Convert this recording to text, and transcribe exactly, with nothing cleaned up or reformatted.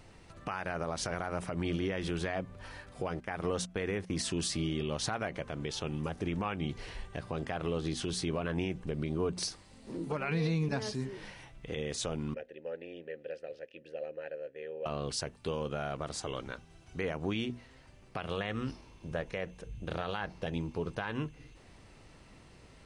pare de la Sagrada Família, Josep, Juan Carlos Pérez i Susi Losada, que també són matrimoni. Eh, Juan Carlos i Susi, bona nit, benvinguts. Bona nit, Ignasi. Eh, són matrimoni i membres dels equips de la Mare de Déu al sector de Barcelona. Bé, avui parlem d'aquest relat tan important